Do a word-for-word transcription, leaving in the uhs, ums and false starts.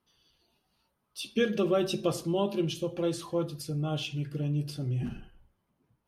Теперь давайте посмотрим, что происходит за нашими границами.